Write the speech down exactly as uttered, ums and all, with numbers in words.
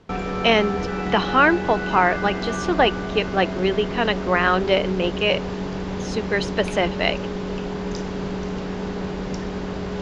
And the harmful part, like just to like give like really kind of ground it and make it super specific.